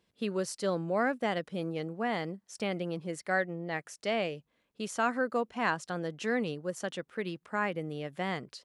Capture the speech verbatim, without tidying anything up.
He was still more of that opinion when, standing in his garden next day, he saw her go past on the journey with such a pretty pride in the event.